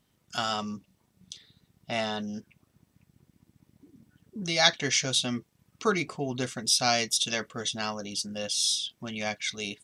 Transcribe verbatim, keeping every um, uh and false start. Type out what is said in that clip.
Um, and the actors show some pretty cool different sides to their personalities in this when you actually